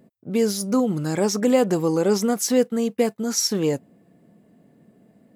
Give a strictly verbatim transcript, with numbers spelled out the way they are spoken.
бездумно разглядывала разноцветные пятна света.